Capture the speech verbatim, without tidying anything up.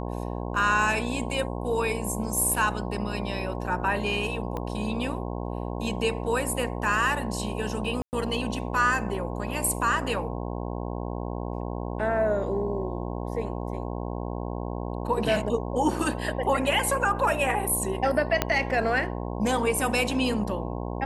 Aí depois, no sábado de manhã, eu trabalhei um pouquinho. E depois de tarde, eu joguei um torneio de pádel. Conhece pádel? Ah, o... Sim, sim. Conhe... O... Conhece ou não conhece? É o da peteca, não é? Não, esse é o badminton.